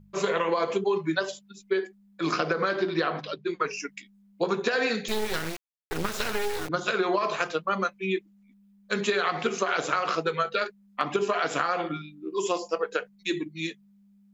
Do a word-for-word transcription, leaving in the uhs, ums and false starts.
ترفع رواتبهم بنفس نسبه الخدمات اللي عم تقدمها الشركه، وبالتالي انت يعني المساله المساله واضحه تماما. انت عم ترفع اسعار خدماتك، عم ترفع اسعار القصص تبعتك مية بالمية.